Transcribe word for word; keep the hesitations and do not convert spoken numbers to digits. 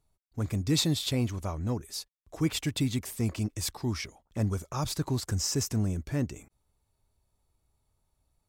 When conditions change without notice, quick strategic thinking is crucial, and with obstacles consistently impending,